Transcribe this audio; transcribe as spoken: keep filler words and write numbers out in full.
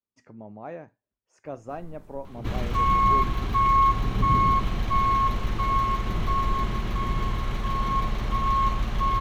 Мамая. Сказання про Мамая.